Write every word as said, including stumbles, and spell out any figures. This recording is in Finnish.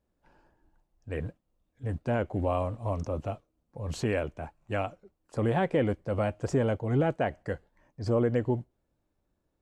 Niin, niin tämä kuva on, on, tota, on sieltä. Ja se oli häkellyttävää, että siellä kun oli lätäkkö, niin se oli niin kuin